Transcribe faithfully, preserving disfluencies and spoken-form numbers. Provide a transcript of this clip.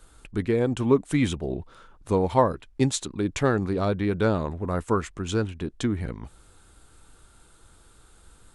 began to look feasible, though Hart instantly turned the idea down when I first presented it to him.